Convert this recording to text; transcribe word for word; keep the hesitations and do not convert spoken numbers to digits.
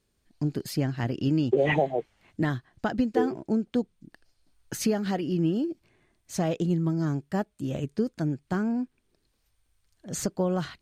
untuk siang hari ini. Ya. Nah, Pak Bintang, ya. Untuk siang hari ini saya ingin mengangkat yaitu tentang sekolah